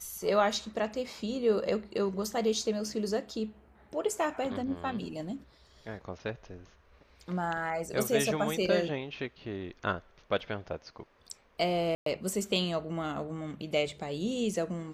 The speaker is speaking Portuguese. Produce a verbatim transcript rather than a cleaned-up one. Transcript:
eu acho que pra ter filho, eu, eu gostaria de ter meus filhos aqui, por estar perto da minha Uhum. família, né? É, com certeza. Mas Eu você e sua vejo muita parceira, gente que. Ah, pode perguntar, desculpa. é, vocês têm alguma, alguma ideia de país, algum